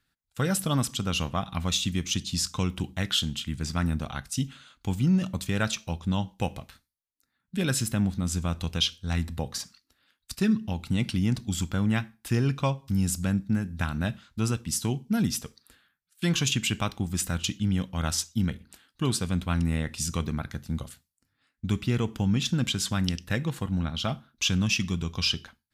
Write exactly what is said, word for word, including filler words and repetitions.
Twoja strona sprzedażowa, a właściwie przycisk Call to Action, czyli wezwania do akcji, powinny otwierać okno pop-up. Wiele systemów nazywa to też Lightbox. W tym oknie klient uzupełnia tylko niezbędne dane do zapisu na listę. W większości przypadków wystarczy imię oraz e-mail, plus ewentualnie jakieś zgody marketingowe. Dopiero pomyślne przesłanie tego formularza przenosi go do koszyka.